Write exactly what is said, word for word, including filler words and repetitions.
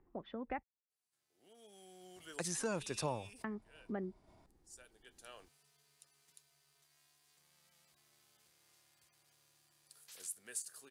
một số các I deserved it all. Mình set in a good tone. As the mist clears.